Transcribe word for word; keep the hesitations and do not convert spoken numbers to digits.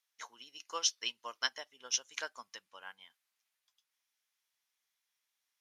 y jurídicos de importancia filosófica contemporánea.